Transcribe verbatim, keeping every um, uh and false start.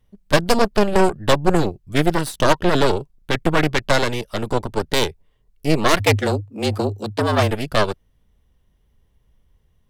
పెద్ద మొత్తంలో డబ్బును వివిధ స్టాక్లలో పెట్టుబడి పెట్టాలని అనుకోకపోతే ఈ మార్కెట్లు మీకు ఉత్తమమైనవి కావచ్చు.